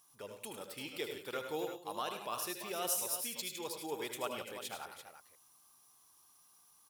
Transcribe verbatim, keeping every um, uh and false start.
ગમતું નથી કે વિતરકો અમારી પાસેથી આ સસ્તી ચીજ વસ્તુઓ વેચવાની અપેક્ષા રાખે.